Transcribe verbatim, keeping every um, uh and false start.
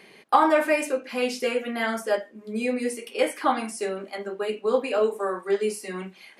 On their Facebook page, they've announced that new music is coming soon and the wait will be over really soon.